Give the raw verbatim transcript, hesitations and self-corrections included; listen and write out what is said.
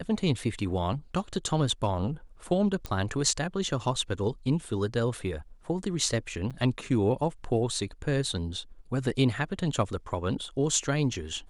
seventeen fifty-one, Doctor Thomas Bond formed a plan to establish a hospital in Philadelphia for the reception and cure of poor sick persons, whether inhabitants of the province or strangers.